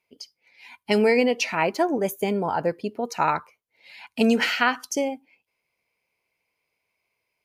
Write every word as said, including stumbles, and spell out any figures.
And we're going to try to listen while other people talk. And you have to